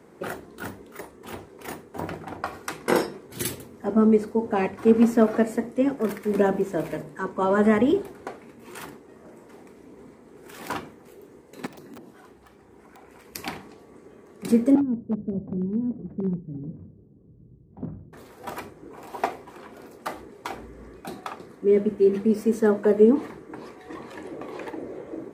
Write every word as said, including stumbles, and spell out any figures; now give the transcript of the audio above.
अब हम इसको काट के भी सर्व कर सकते हैं और पूरा भी सर्व कर सकते हैं। आपको आवाज़ आ रही है? जितना आपको सर्व करना है आप उतना करिए। मैं अभी तीन पीस ही सर्व कर रही हूँ।